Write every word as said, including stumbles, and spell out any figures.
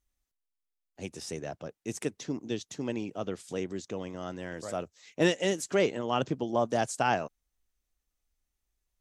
I hate to say that, but it's got too, there's too many other flavors going on there and right. stuff. And, it, and it's great. And a lot of people love that style.